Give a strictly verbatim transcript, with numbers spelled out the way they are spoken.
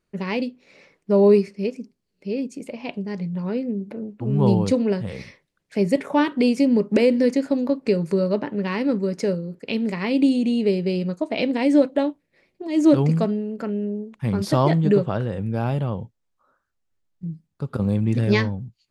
gái đi. Rồi thế thì thế thì chị sẽ hẹn ra để nói. Đúng Nhìn rồi, chung là hẹn. phải dứt khoát đi chứ, một bên thôi chứ không có kiểu vừa có bạn gái mà vừa chở em gái đi đi về về, mà có phải em gái ruột đâu. Em gái ruột thì Đúng, còn còn hàng còn chấp nhận xóm chứ có được. phải là em gái đâu. Ừ. Có cần em đi Vậy theo nhá. không?